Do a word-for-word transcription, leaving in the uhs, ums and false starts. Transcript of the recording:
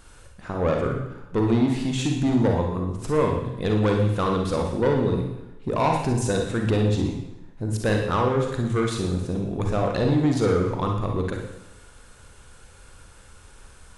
however, believed he should be long on the throne, and when he found himself lonely, he often sent for Genji and spent hours conversing with him without any reserve on public